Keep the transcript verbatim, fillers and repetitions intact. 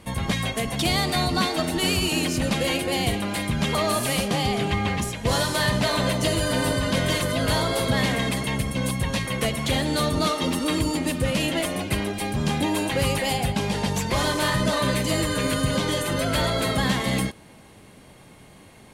that can no longer please you, baby. Oh, baby, what am I gonna do with this love of mine that can no longer prove you, baby? Ooh, baby, what am I gonna do with this love of mine?